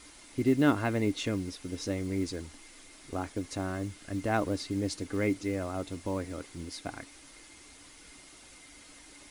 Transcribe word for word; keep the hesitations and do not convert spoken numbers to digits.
He did not have any chums for the same reason. Lack of time, and doubtless he missed a great deal out of boyhood from this fact.